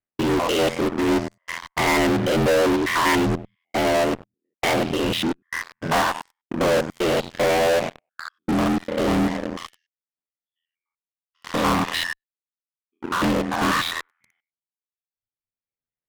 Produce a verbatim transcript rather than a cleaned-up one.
basically, and in the hand uh, education that both is uh, month in slash my class.